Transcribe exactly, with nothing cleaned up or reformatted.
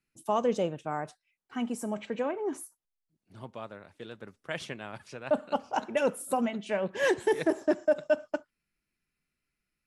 Father David Vard, thank you so much for joining us. No bother. I feel a bit of pressure now after that. I know, it's some intro. Yes.